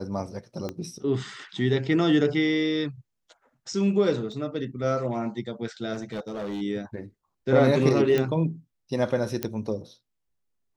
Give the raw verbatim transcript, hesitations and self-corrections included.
Es más, ya que te la has visto. Uf, yo diría que no, yo diría que es un hueso, es una película romántica, pues clásica de toda la vida. Ok. Pero Pero mira tú no que el King sabría. Kong tiene apenas siete punto dos.